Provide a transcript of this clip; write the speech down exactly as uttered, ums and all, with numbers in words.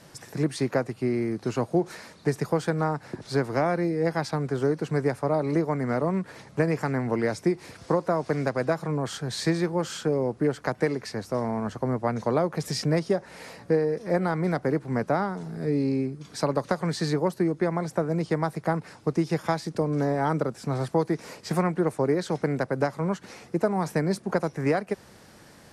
Στη θλίψη οι κάτοικοι του Σοχού. Δυστυχώς ένα ζευγάρι έχασαν τη ζωή τους με διαφορά λίγων ημερών. Δεν είχαν εμβολιαστεί. Πρώτα ο πενηνταπεντάχρονος σύζυγος, ο οποίος κατέληξε στο νοσοκομείο Παπα-Νικολάου, και στη συνέχεια ένα μήνα περίπου μετά η σαρανταοκτάχρονη σύζυγός του, η οποία μάλιστα δεν είχε μάθει καν ότι είχε χάσει τον άντρα της. Να σας πω ότι σύμφωνα με πληροφορίες ο πενηνταπεντάχρονος ήταν ο ασθενής που κατά τη διάρκεια